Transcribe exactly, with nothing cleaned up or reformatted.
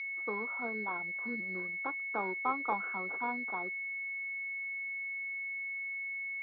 估去藍田連德道幫個後生仔